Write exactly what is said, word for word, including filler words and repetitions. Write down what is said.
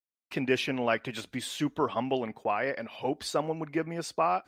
condition like to just be super humble and quiet and hope someone would give me a spot.